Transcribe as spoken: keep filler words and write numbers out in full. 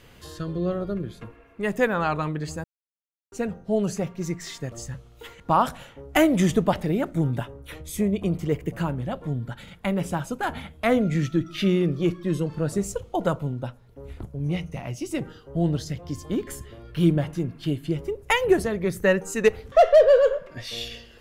Sen bunları aradan bilirsən? Nətərlə aradan bilirsən? Sən Honor səkkiz X işlədirsən. Bax, ən güclü batareya bunda. Süni intellektli kamera bunda. Ən əsası da ən güclü Kirin yeddi yüz on prosesor o da bunda. Ümumiyyətlə, əzizim, Honor səkkiz X qiymətin, keyfiyyətin ən gözəl göstəricisidir.